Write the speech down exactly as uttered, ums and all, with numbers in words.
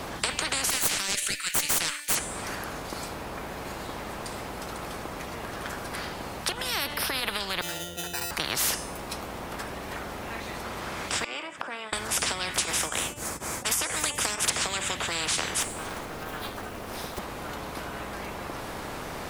It produces high-frequency sounds. Give me a creative alliteration about these. Creative crayons colored cheerfully. They certainly craft colorful creations.